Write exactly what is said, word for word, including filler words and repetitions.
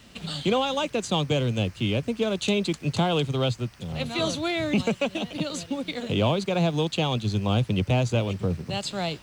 You know, I like that song better in that key. I think you ought to change it entirely for the rest of the... Oh. It feels weird. It feels weird. Hey, you always got to have little challenges in life, and you pass that one perfectly. That's right.